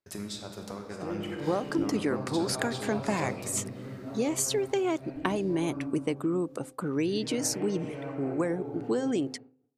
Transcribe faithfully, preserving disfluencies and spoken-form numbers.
مش هتتواجد عندي. Welcome to your postcard from Paris. Yesterday I met with a group of courageous women who were willing to